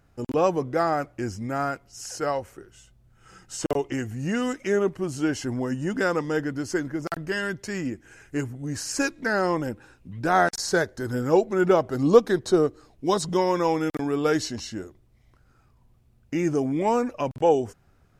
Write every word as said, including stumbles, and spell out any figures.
The love of God is not selfish. So if you're in a position where you got to make a decision, because I guarantee you, if we sit down and dissect it and open it up and look into what's going on in a relationship, either one or both